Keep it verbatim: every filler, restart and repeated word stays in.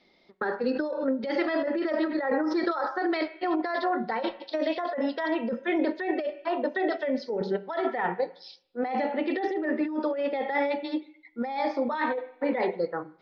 बात करी तो जैसे मैं मिलती रहती हूँ खिलाड़ियों से, तो अक्सर मैंने उनका जो डाइट लेने का तरीका है डिफरेंट डिफरेंट देखा है डिफरेंट डिफरेंट स्पोर्ट्स में। फॉर एग्जाम्पल, मैं जब क्रिकेटर से मिलती हूँ तो ये कहता है कि मैं सुबह हेवी डाइट लेता हूँ।